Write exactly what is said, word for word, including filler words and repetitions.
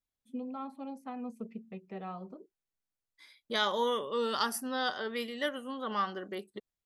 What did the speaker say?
Sunumdan sonra sen nasıl feedbackleri aldın? Ya o e, aslında veliler uzun zamandır bekliyor.